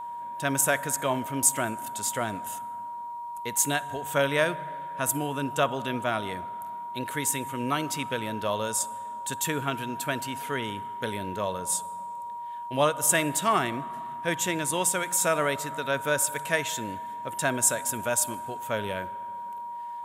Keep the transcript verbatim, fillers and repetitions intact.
Temasek has gone from strength to strength. Its net portfolio has more than doubled in value, increasing from ninety billion dollars to two hundred twenty-three billion dollars. And while at the same time, Ho Ching has also accelerated the diversification of Temasek's investment portfolio.